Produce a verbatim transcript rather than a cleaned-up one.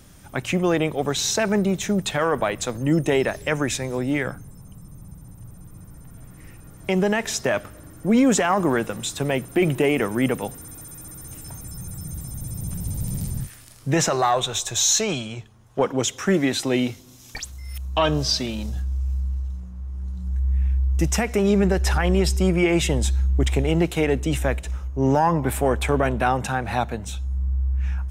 accumulating over seventy-two terabytes of new data every single year. In the next step, we use algorithms to make big data readable. This allows us to see what was previously unseen, detecting even the tiniest deviations, which can indicate a defect long before turbine downtime happens.